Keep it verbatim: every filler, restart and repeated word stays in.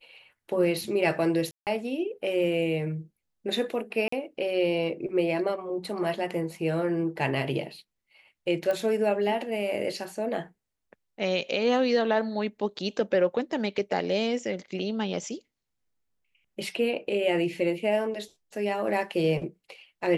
Pues mira, cuando estoy allí, eh, no sé por qué eh, me llama mucho más la atención Canarias. Eh, ¿tú has oído hablar de, de esa zona? Eh, he oído hablar muy poquito, pero cuéntame qué tal es el clima y así. Es que eh, a diferencia de donde estoy ahora, que, a ver,